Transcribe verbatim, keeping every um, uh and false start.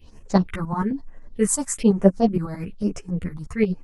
Chapter one. The sixteenth of February, eighteen thirty-three.